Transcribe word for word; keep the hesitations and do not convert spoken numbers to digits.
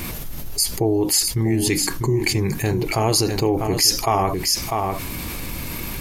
Sports, music, cooking and other topics are